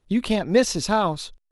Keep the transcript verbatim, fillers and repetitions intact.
You can't miss his house.